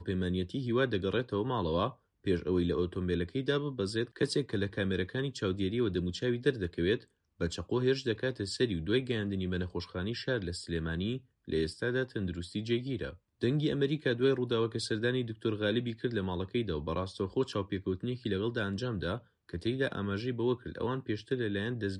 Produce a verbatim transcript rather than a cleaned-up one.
پەیمانیەتی هیوا دەگەڕێتەوە ماڵەوە پێش ئەوەی لە ئۆتۆمبیلەکەیدا ببەزێت. کەسێک کە لە کامێرەکانی چاودێریەوە دەموچاوی دەردەکەوێت بە چەقۆ هێرش دەکاتە سەری و دوای گەیاندنی بە نەخۆشخانەی شار لە سلێمانی لە ئێستادا تەندروستی جێگیرە. دەنگی ئەمریکا دوای ڕووداوەکە سەردانی دکتۆر غالیبی کرد لە ماڵەکەیدا و بەڕاستەوخۆ چاوپێکەوتنێکی لەگەڵدا ئەنجامدا کە تێیدا ئاماژەی بەوە کرد ئەوان پێشتر لەلایەن دەستگای